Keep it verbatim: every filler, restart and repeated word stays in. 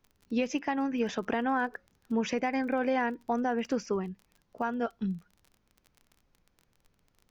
Jessica Nuncio sopranoak Musetaren rolean ondo abestu zuen, Quando mm.